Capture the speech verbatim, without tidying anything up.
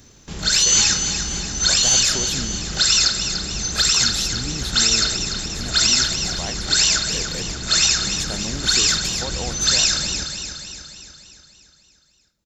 Og der har vi fået sådan, at det kommer snigende sådan noget, den her politiske korrekthed, at, at hvis der er nogen, der ser sig trådt over tæerne,